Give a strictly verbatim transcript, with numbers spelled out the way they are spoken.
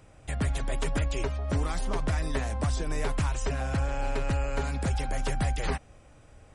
Peki peki peki uğraşma benle, başını yakarsın. Peki peki peki